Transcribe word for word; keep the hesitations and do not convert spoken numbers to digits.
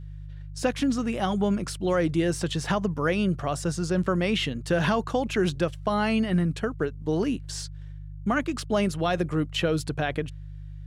Sections of the album explore ideas such as how the brain processes information to how cultures define and interpret beliefs. Mark explains why the group chose to package